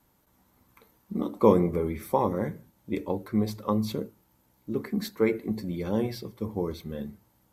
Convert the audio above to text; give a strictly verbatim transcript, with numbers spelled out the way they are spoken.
"Not going very far," the alchemist answered, looking straight into the eyes of the horseman.